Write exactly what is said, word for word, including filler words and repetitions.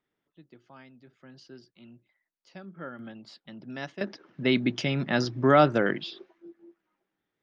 To define differences in temperament and method, they became as brothers.